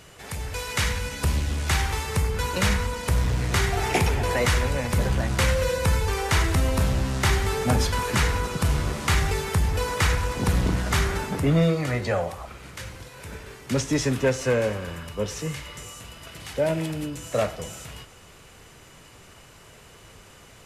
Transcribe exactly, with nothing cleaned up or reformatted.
Ini saya senang ya selesai. Nah seperti itu. Ini meja awam. Mesti sentiasa bersih dan teratur.